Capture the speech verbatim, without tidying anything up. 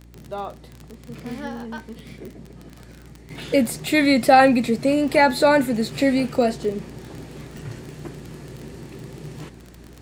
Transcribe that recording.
That. It's trivia time. Get your thinking caps on for this trivia question.